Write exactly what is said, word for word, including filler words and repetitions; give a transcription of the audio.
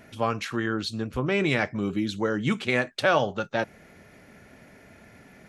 Von Trier's Nymphomaniac movies, where you can't tell that that